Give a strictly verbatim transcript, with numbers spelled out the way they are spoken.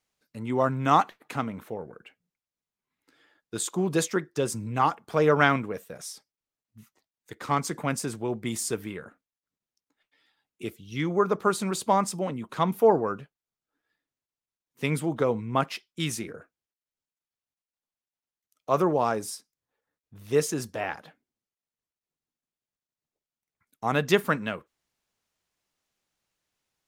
and you are not coming forward, the school district does not play around with this. The consequences will be severe. If you were the person responsible and you come forward, things will go much easier. Otherwise, this is bad. On a different note,